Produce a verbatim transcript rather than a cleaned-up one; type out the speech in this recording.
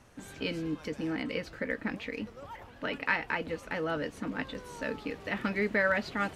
in Disneyland is Critter Country. Like, I, I just, I love it so much. It's so cute. The Hungry Bear restaurants